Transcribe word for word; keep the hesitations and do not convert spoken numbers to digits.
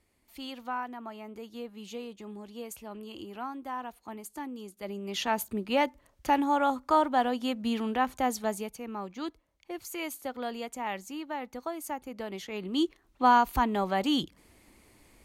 سفیر و نماینده ویژه جمهوری اسلامی ایران در افغانستان نیز در این نشست میگوید تنها راهکار برای بیرون رفت از وضعیت موجود حفظ استقلالیت ارضی و ارتقای سطح دانش علمی و فناوری